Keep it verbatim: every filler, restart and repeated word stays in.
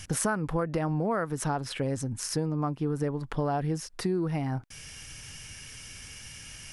The sun poured down more of his hottest rays, and soon the monkey was able to pull out his two hands.